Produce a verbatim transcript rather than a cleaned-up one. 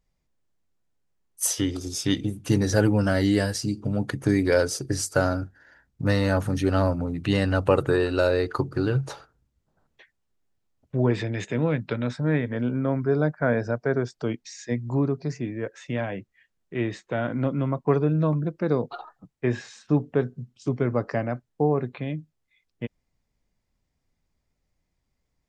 Sí, sí, sí. ¿Y tienes alguna I A así como que tú digas, esta me ha funcionado muy bien, aparte de la de Copilot? Pues en este momento no se me viene el nombre de la cabeza, pero estoy seguro que sí, sí hay. Esta, no, no me acuerdo el nombre, pero es súper, súper bacana porque